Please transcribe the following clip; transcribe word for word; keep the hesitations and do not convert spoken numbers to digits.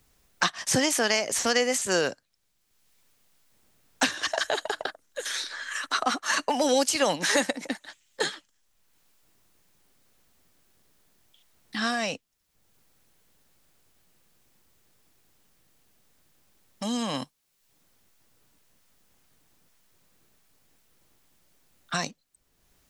あ、それそれ、それです。あもうもちろん。はい。うん。はい。